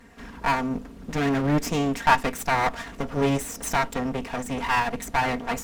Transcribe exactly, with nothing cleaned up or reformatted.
Um, during a routine traffic stop, the police stopped him because he had expired license